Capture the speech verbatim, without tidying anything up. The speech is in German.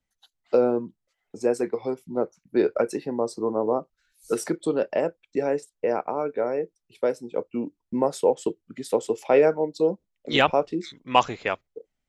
ähm, sehr, sehr geholfen hat, als ich in Barcelona war. Es gibt so eine App, die heißt R A Guide. Ich weiß nicht, ob du machst du auch so, gehst du auch so feiern und so? Ja, Partys? Mache ich ja.